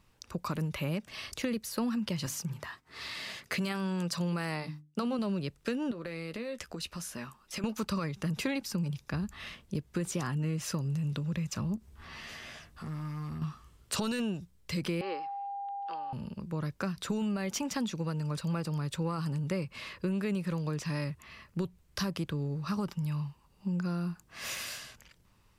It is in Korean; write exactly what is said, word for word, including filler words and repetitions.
보컬은 뎁, 튤립송 함께 하셨습니다. 그냥 정말 너무너무 예쁜 노래를 듣고 싶었어요. 제목부터가 일단 튤립송이니까 예쁘지 않을 수 없는 노래죠. 어, 저는 되게 어, 뭐랄까 좋은 말 칭찬 주고받는 걸 정말 정말 좋아하는데 은근히 그런 걸 잘 못하기도 하거든요. 뭔가